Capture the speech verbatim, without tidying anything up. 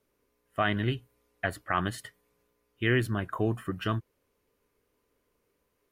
Finally, as promised, here is my code for jumping.